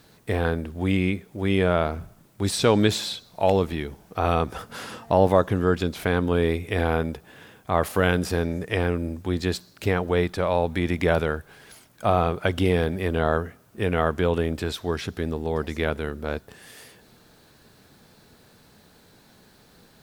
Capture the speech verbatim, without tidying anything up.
And we we uh, we so miss all of you, um, all of our Convergence family and our friends, and, and we just can't wait to all be together uh, again in our in our building, just worshiping the Lord together. But